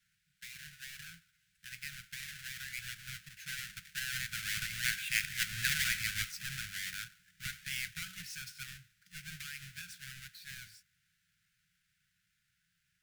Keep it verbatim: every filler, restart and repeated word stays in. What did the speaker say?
beta rotor, and again with beta rotor you have no control of the quality of the water. You actually have no idea what's in the water. With the Berkey system, even buying this one, which is